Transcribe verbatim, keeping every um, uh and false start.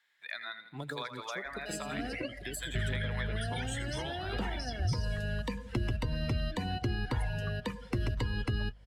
And then мы collect a leg on that side, and since you're taking away the toes, you roll that way.